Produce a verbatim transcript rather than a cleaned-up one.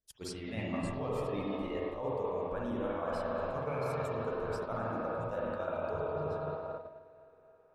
kui mehed maks Wall Streeti, et autokompanii rahaasjad on korras ja suudetakse lahendada mudelikaela tootmises.